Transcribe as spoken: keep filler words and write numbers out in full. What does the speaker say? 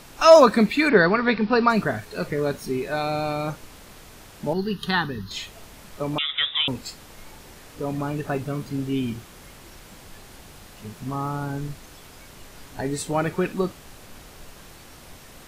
Oh, a computer! I wonder if I can play Minecraft. Okay, let's see. Uh, moldy cabbage. Don't mind. Don't mind if I don't indeed. Okay, come on. I just want to quit look.